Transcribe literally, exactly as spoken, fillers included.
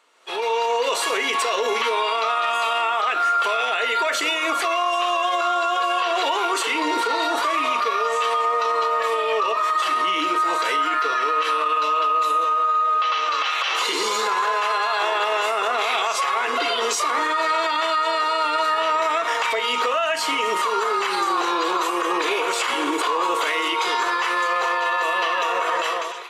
岁走远，百国幸福，幸福飞歌，幸福飞歌。听那山顶上飞歌幸福，幸福飞歌。